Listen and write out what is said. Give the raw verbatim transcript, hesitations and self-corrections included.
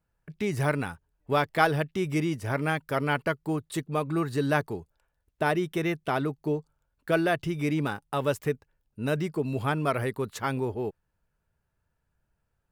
काल्हट्टी झरना वा काल्हट्टीगिरी झरना कर्नाटकको चिकमगलुर जिल्लाको तारिकेरे तालुकको कल्लाठीगिरीमा अवस्थित नदीको मुहानमा रहेको छाँगो हो।